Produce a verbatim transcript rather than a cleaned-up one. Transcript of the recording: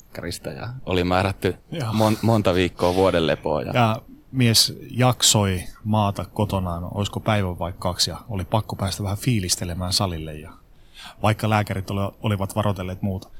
telkkarista ja oli määrätty mon, monta viikkoa vuoden lepoa. Ja... ja mies jaksoi maata kotonaan, olisiko päivän vai kaksi, ja oli pakko päästä vähän fiilistelemään salille. Ja vaikka lääkärit olivat varoitelleet muuta.